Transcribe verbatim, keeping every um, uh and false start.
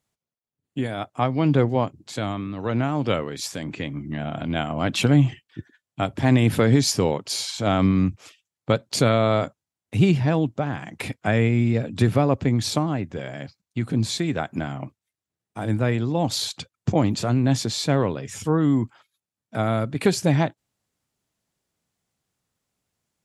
Yeah, I wonder what um, Ronaldo is thinking uh, now, actually. Uh, Penny for his thoughts. Um, but uh, he held back a developing side there. You can see that now. I mean, they lost points unnecessarily through uh, because they had